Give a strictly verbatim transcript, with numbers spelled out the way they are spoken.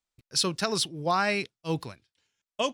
So tell us why Oakland?